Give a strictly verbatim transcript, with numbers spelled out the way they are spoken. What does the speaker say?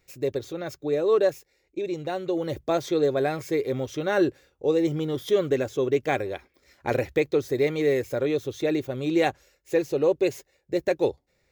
de personas cuidadoras y brindando un espacio de balance emocional o de disminución de la sobrecarga. Al respecto, el Ceremi de Desarrollo Social y Familia, Celso López, destacó: